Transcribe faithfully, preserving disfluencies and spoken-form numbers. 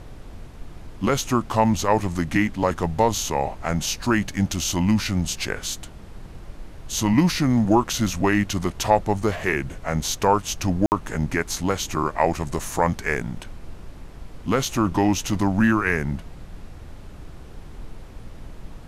Lester comes out of the gate like a buzzsaw and straight into Solution's chest. Solution works his way to the top of the head and starts to work and gets Lester out of the front end. Lester goes to the rear end,